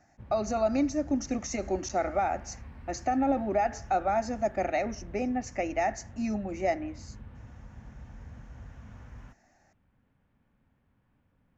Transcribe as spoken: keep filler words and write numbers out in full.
Els elements de construcció conservats estan elaborats a base de carreus ben escairats i homogenis.